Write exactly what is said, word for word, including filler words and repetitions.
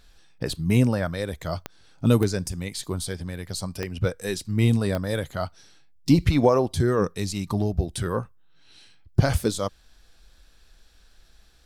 It's mainly America. I know it goes into Mexico and South America sometimes, but it's mainly America. D P World Tour is a global tour. P I F is a